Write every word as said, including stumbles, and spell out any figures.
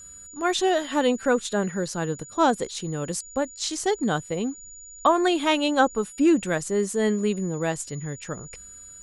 Marcia had encroached on her side of the closet, she noticed, but she said nothing, only hanging up a few dresses and leaving the rest in her trunk.